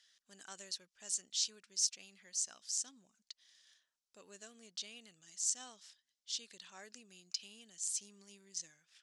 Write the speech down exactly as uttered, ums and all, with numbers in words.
When others were present, she would restrain herself somewhat, but with only Jane and myself, she could hardly maintain a seemly reserve.